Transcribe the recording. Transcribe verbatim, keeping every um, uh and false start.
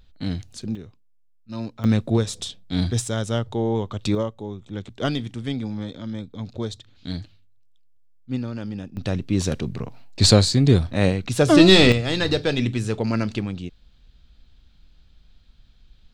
mm. si ndio na amequest mm. pesa zako wakati wako kila kitu yani vitu vingi amequest mm. mimi naona mimi nitalipiza tu bro kisasi ndio eh kisasi yenyewe haina haja pia nilipize kwa mwanamke mwingine